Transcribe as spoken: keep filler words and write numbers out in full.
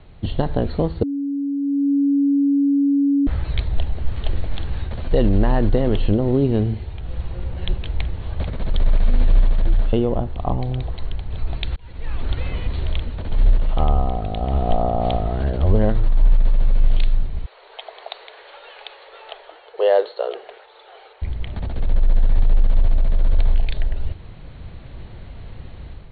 בשנת אלכס also did mad damage for no reason. K O F all. Uh, over here. Yeah, it's done.